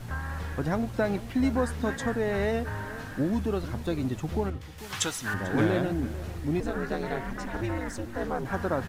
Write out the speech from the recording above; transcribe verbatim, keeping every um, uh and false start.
어제 한국당이 필리버스터 철회에 오후 들어서 갑자기 이제 조건을 붙였습니다. 네. 원래는 문희상 회장이랑 같이 합의를 쓸 때만 하더라도